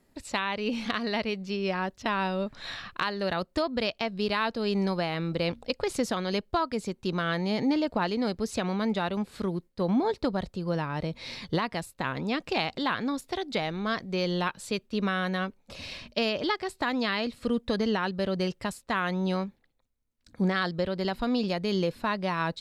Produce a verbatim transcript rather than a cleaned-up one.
Sari alla regia, ciao. Allora, ottobre è virato in novembre e queste sono le poche settimane nelle quali noi possiamo mangiare un frutto molto particolare, la castagna, che è la nostra gemma della settimana. E la castagna è il frutto dell'albero del castagno, un albero della famiglia delle fagacee